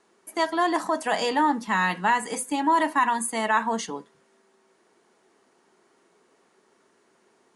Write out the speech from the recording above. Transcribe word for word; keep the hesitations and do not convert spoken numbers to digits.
استقلال خود را اعلام کرد و از استعمار فرانسه رها شد.